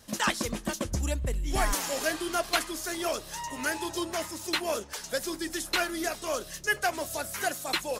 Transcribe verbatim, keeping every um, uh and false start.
Deixa-me tratar por empelhar. Ué, correndo na paz do Senhor, comendo do nosso suor. Vês o desespero e a dor, nem tá-me a fazer favor.